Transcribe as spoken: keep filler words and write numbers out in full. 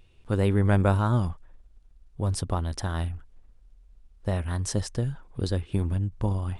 Will they remember how, once upon a time, their ancestor was a human boy?